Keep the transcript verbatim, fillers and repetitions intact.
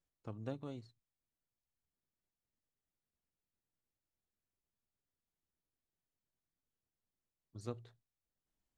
طب ده كويس. بالظبط.